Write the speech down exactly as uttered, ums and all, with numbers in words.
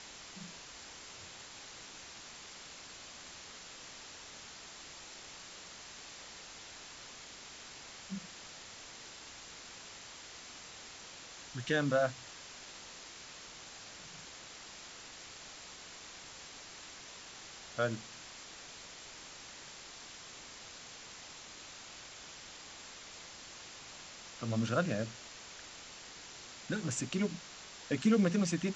بكام بقى؟ حلو. طب ما مش غالية يا ابني. لا بس الكيلو، الكيلو ب مئتين وستين.